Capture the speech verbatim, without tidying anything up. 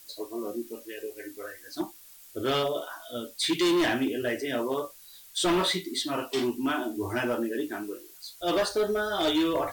छलफलहरू प्रक्रियाहरू अगाडि बढाएका छौँ र छिटै नै हामी यसलाई चाहिँ अब संरक्षित स्मारकको रूपमा घोषणा गर्ने गरी काम गरिरहेका छौँ। वास्तवमा यो